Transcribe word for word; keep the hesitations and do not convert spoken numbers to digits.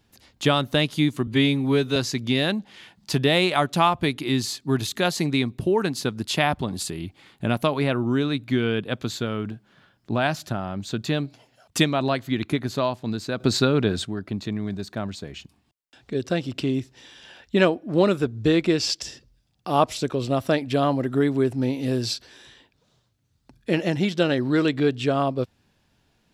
John, thank you for being with us again. Today, our topic is, we're discussing the importance of the chaplaincy, and I thought we had a really good episode last time. So, Tim, Tim, I'd like for you to kick us off on this episode as we're continuing this conversation. Good. Thank you, Keith. You know, one of the biggest obstacles, and I think John would agree with me, is, and, and he's done a really good job of